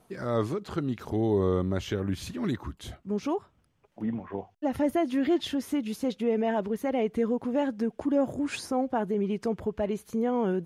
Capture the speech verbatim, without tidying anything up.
À votre micro, euh, ma chère Lucie, on l'écoute. Bonjour. Oui, bonjour. La façade du rez-de-chaussée du siège du M R à Bruxelles a été recouverte de couleur rouge sang par des militants pro-palestiniens euh,